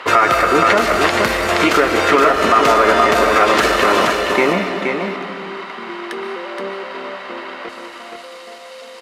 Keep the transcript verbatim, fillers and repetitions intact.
caduta y con esta chula vamos a ver qué tocado tiene, tiene